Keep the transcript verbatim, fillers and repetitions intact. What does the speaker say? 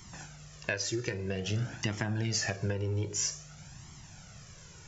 As you can imagine, their families have many needs.